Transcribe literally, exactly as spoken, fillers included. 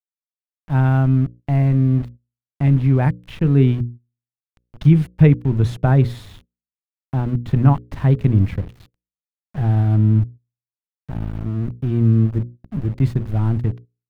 um, and and you actually give people the space um, to not take an interest um, um, in the, the disadvantaged